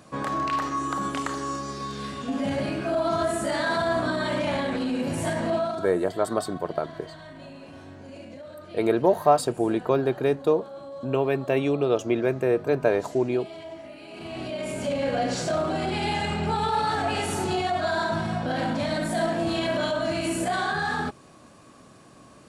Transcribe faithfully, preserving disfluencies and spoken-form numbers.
De ellas, las más importantes. En el BOJA se publicó el decreto noventa y uno barra dos mil veinte de treinta de junio